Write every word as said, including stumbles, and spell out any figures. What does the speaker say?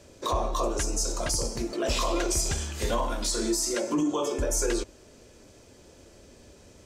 car colors and stuff, because some people like colors, you know, and so you see a blue button that says